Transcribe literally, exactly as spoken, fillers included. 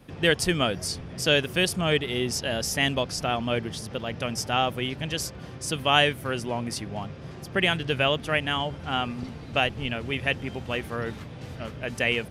There are two modes. So the first mode is a sandbox style mode, which is a bit like Don't Starve, where you can just survive for as long as you want. It's pretty underdeveloped right now, um, but you know, we've had people play for a, a day of